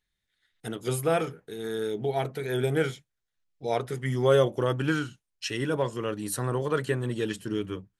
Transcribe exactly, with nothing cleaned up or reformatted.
Yani kızlar e, bu artık evlenir, bu artık bir yuvaya kurabilir şeyiyle bakıyorlardı. İnsanlar o kadar kendini geliştiriyordu.